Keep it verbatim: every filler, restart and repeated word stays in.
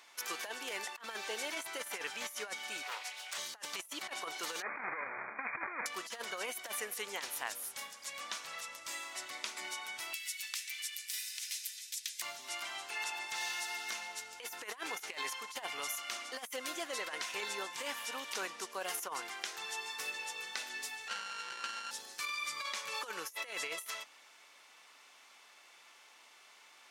tú también a mantener este servicio activo. Participa con tu donativo, escuchando estas enseñanzas. Esperamos que al escucharlos, la semilla del Evangelio dé fruto en tu corazón. Con ustedes,